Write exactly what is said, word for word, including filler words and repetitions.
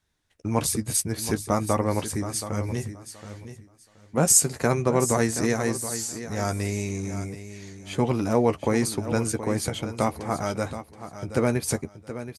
المرسيدس نفسي يبقى عندي عربية مرسيدس، فاهمني؟ بس الكلام ده برضو عايز ايه، عايز يعني شغل الاول كويس وبلانز كويس عشان تعرف تحقق ده. انت بقى نفسك